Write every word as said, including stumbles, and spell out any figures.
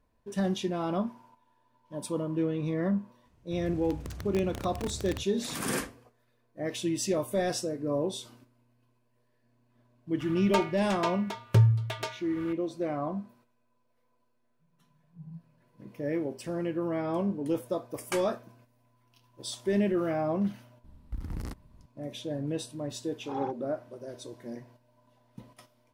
tension on them. That's what I'm doing here. And we'll put in a couple stitches. Actually, you see how fast that goes. With your needle down, make sure your needle's down. Okay, we'll turn it around. We'll lift up the foot. We'll spin it around. Actually, I missed my stitch a little bit, but that's okay.